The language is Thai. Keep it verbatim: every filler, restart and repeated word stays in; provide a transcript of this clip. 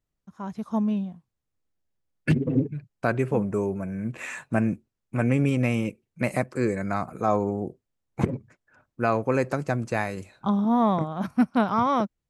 ราคาที่เขามีอะตอนที่ผมดูมันมันมันไม่มีในในแอปอื่นนะเนาะเราเราก็เลยต้องจำใจ อ๋ออ๋อ